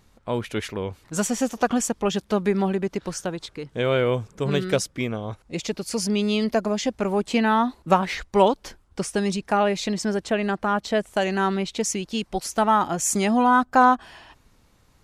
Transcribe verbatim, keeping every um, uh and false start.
A už to šlo. Zase se to takhle seplo, že to by mohly být ty postavičky. Jo, jo, to hnedka hmm. spíná. Ještě to, co zmíním, tak vaše prvotina, váš plot, to jste mi říkal, ještě než jsme začali natáčet, tady nám ještě svítí postava sněholáka.